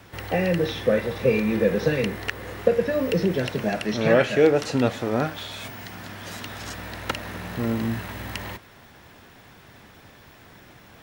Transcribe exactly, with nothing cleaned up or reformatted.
and the straightest hair you've ever seen. But the film isn't just about this character. Alright, sure, that's enough of that. Um.